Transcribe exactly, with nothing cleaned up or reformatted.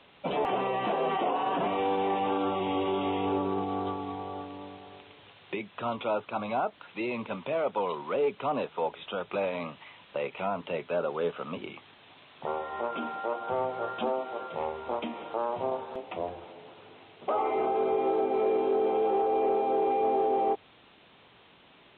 Big contrast coming up, the incomparable Ray Conniff Orchestra playing They Can't Take That Away From Me.